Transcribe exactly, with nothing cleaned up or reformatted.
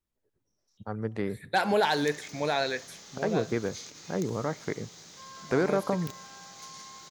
على الميد ايه؟ لا، مول على اللتر، مول على لتر، مول ايوه على لتر. كده. ايوه رايح في ايه؟ طب ايه عمال افتكر. الرقم